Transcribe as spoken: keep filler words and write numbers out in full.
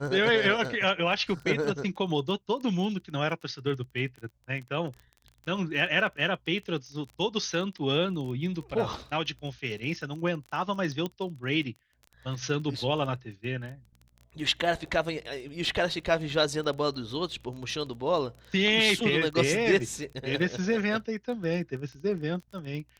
Eu, eu, eu acho que o Patriots incomodou todo mundo que não era torcedor do Patriots, né? Então, então era, era Patriots todo santo ano, indo pra Porra. final de conferência, não aguentava mais ver o Tom Brady lançando Isso. bola na T V, né? E os caras ficavam e os caras ficavam esvaziando a bola dos outros, por murchando bola. Sim, teve, um negócio teve, desse. teve esses eventos aí também, teve esses eventos também.